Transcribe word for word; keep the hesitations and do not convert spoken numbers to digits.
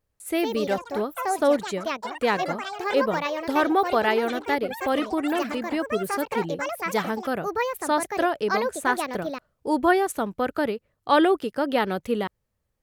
ସେ ବୀରତ୍ୱ, ଶୌର୍ଯ୍ୟ, ତ୍ୟାଗ ଏବଂ ଧର୍ମପରାୟଣତାରେ ପରିପୂର୍ଣ୍ଣ ଦିବ୍ୟ ପୁରୁଷ ଥିଲେ, ଯାହାଙ୍କର ଶସ୍ତ୍ର ଏବଂ ଶାସ୍ତ୍ର ଉଭୟ ସମ୍ପର୍କରେ ଅଲୌକିକ ଜ୍ଞାନ ଥିଲା ।